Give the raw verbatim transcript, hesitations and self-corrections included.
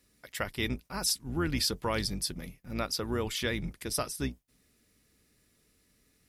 tracking. That's really surprising to me, and that's a real shame because that's the